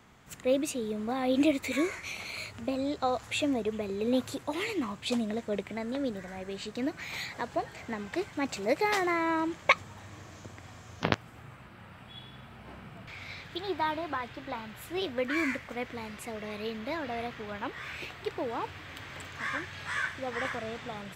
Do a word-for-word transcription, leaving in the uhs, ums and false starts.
Subscribe ചെയ്യുമ്പോൾ അതിൻ്റെ അടുത്തൊരു ബെൽ ഓപ്ഷൻ വരും. ബെല്ലിലേക്ക് ഓൺ എന്ന ഓപ്ഷൻ നിങ്ങൾ കൊടുക്കണമെന്ന് ഞാൻ വിനീതമായി അപേക്ഷിക്കുന്നു. അപ്പം നമുക്ക് മറ്റുള്ളത് കാണാം. പിന്നെ ഇതാണ് ബാക്കി പ്ലാൻസ്. ഇവിടെയുണ്ട് കുറേ പ്ലാൻസ്, അവിടെ വരെ ഉണ്ട്. അവിടെ വരെ പോകണം, എനിക്ക് പോവാം. അപ്പം ഇതവിടെ കുറേ പ്ലാൻസ്